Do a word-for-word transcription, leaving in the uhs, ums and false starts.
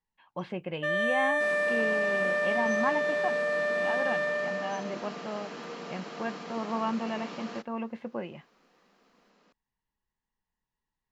O se creía que eran malas personas, ladrones, que andaban de puerto en puerto robándole a la gente todo lo que se podía.